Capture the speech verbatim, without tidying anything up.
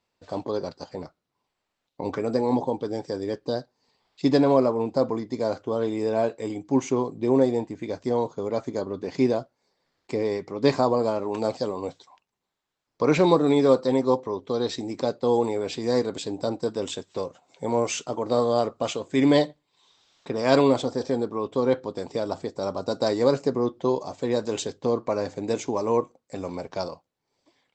campo de Cartagena. Aunque no tengamos competencias directas, sí tenemos la voluntad política de actuar y liderar el impulso de una identificación geográfica protegida que proteja, valga la redundancia, lo nuestro. Por eso hemos reunido a técnicos, productores, sindicatos, universidades y representantes del sector. Hemos acordado dar pasos firmes, crear una asociación de productores, potenciar la fiesta de la patata y llevar este producto a ferias del sector para defender su valor en los mercados.